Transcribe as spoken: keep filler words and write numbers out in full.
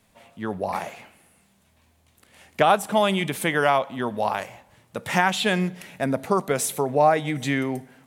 your why. God's calling you to figure out your why, the passion and the purpose for why you do